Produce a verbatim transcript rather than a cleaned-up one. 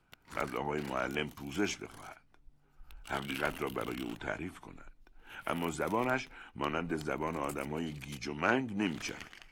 از آقای معلم پوزش بخواهد، حقیقت را برای او تعریف کند، اما زبانش مانند زبان آدمای گیج و منگ نمی‌چرخید.